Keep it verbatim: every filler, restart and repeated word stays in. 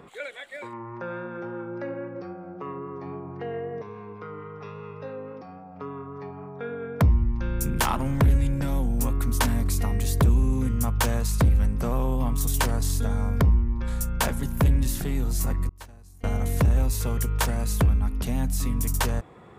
Get it, back in. I don't really know what comes next. I'm just doing my best, even though I'm so stressed out. Everything just feels like a test that I fail, so depressed when I can't seem to get